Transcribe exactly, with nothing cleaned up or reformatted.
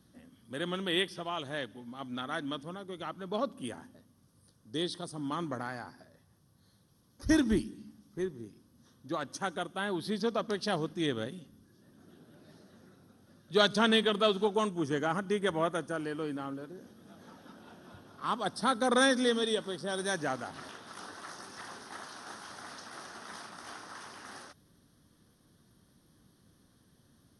मेरे मन में एक सवाल है, आप नाराज मत होना, क्योंकि आपने बहुत किया है, देश का सम्मान बढ़ाया है, फिर भी फिर भी जो अच्छा करता है उसी से तो अपेक्षा होती है भाई। जो अच्छा नहीं करता उसको कौन पूछेगा, हाँ ठीक है बहुत अच्छा, ले लो इनाम ले रहे। आप अच्छा कर रहे हैं इसलिए मेरी अपेक्षा ज्यादा है।